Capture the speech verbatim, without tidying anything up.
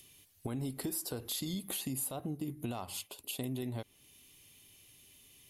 When he kissed her cheek she suddenly blushed, changing her